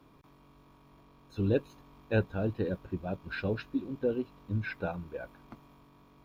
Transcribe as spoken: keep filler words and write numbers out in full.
Zuletzt erteilte er privaten Schauspielunterricht in Starnberg.